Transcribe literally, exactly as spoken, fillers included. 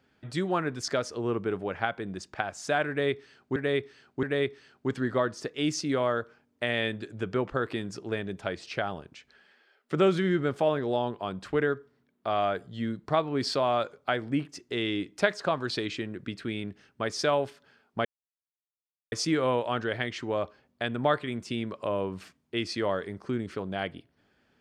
I do want to discuss a little bit of what happened this past Saturday, with regards to A C R and the Bill Perkins Landon Tice Challenge. For those of you who've been following along on Twitter, uh, you probably saw I leaked a text conversation between myself, my C O O, Andre Hangshua, and the marketing team of A C R, including Phil Nagy.